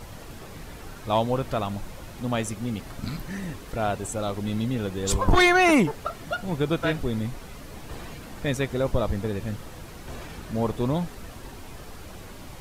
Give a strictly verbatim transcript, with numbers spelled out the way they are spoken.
La omorât pe ăla, mă. Nu mai zic nimic. Frate, săracul, mi-e milă de el. Ce pui mei? Nu, că dă-te în pui mei. Pensai că le-au pe ăla printre defeni. Mort unul.